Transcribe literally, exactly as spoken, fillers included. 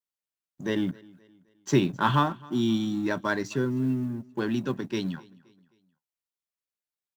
Del sí, ajá, y apareció en un pueblito pequeño.